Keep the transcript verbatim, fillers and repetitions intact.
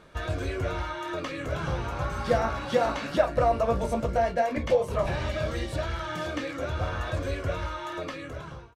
Я, я, я прям, давай боссом подай, дай мне поздрав.